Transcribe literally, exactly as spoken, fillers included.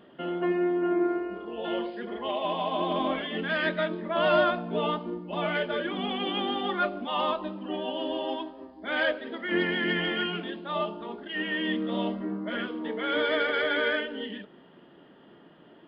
Große Bräune, ganz Frankfurt, bei der Juras Mates Brut, et is will, ist auch so Krieger, es die Welt.